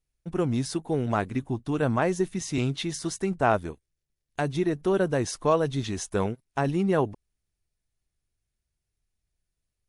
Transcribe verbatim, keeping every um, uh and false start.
Compromisso com uma agricultura mais eficiente e sustentável. A diretora da Escola de Gestão, Aline Alba,